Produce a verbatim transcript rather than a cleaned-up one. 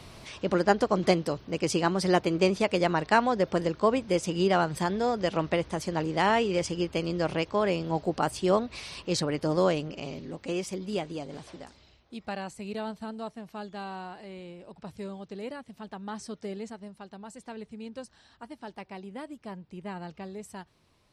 Y por lo tanto contentos de que sigamos en la tendencia que ya marcamos después del COVID, de seguir avanzando, de romper estacionalidad y de seguir teniendo récord en ocupación y sobre todo en, en lo que es el día a día de la ciudad. Y para seguir avanzando hacen falta eh, ocupación hotelera, hacen falta más hoteles, hacen falta más establecimientos, hace falta calidad y cantidad, alcaldesa.